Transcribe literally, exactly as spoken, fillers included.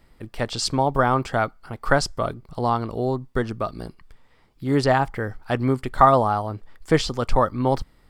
I'd catch a small brown trout on a crest bug along an old bridge abutment. Years after, I'd moved to Carlisle and fished the Letort multiple